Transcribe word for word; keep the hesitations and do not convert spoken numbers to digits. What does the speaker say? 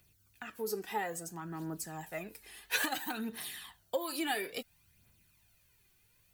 apples and pears, as my mum would say, I think. um, or, you know, if